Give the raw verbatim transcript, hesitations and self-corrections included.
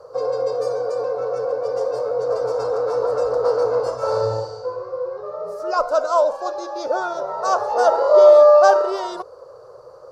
Flattern auf und in die Höhe. Ach, herrje, herrje.